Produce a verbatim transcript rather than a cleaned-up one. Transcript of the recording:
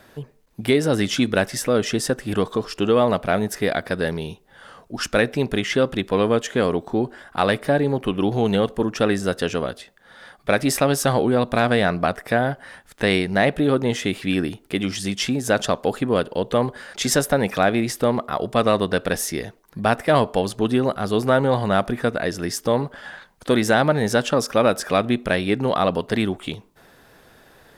Gejza Ziči v Bratislave v šesťdesiatych rokoch študoval na právnickej akadémii. Už predtým prišiel pri poľovačke o ruku a lekári mu tú druhú neodporúčali zaťažovať. V Bratislave sa ho ujal práve Jan Batka v tej najpríhodnejšej chvíli, keď už Ziči začal pochybovať o tom, či sa stane klavíristom a upadal do depresie. Batka ho povzbudil a zoznámil ho napríklad aj s Listom, ktorý zámerne začal skladať skladby pre jednu alebo tri ruky.